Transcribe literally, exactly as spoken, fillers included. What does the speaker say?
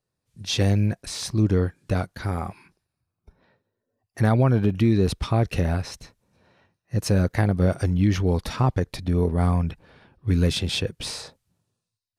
jen sluter dot com. And I wanted to do this podcast. It's a kind of an unusual topic to do around relationships.